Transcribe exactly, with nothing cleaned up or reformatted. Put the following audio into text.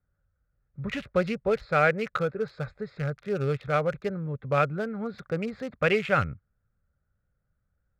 بہٕ چھس پٔزۍ پٲٹھۍ سارنٕے خٲطرٕ سستہٕ صحت چہ رٲچھ راوٹھ کین متبادلن ہنٛز کمی سۭتۍ پریشان۔